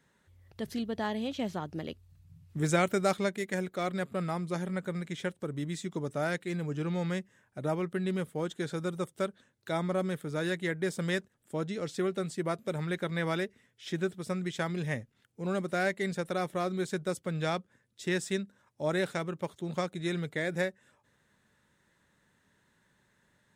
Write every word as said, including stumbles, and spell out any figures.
तफसील बता रहे हैं शहजाद मलिक। वजारत दाखिला के एक एहलकार ने अपना नाम जाहिर न करने की शर्त पर बीबीसी को बताया कि इन मुजरमों में रावलपिंडी में फौज के सदर दफ्तर, कामरा में फ़िज़ाइया के अड्डे समेत फौजी और सिविल तनसीबात पर हमले करने वाले शिद्दत पसंद भी शामिल हैं। उन्होंने बताया कि इन सत्रह अफराद में से दस पंजाब, छः सिंध और एक खैबर पख्तूनख्वा की जेल में कैद है